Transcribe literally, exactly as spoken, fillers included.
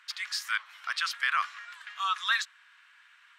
Sticks that are just better. Uh, the latest